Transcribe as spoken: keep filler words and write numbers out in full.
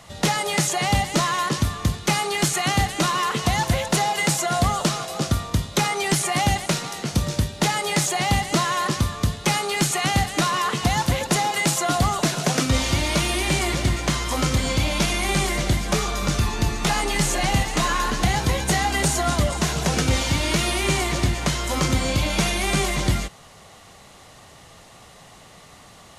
Can you save my, can you save my every dirty soul? Can you save, can you save my, can you save my every dirty soul? For me, for me. Can you save my every dirty soul? For me, for me.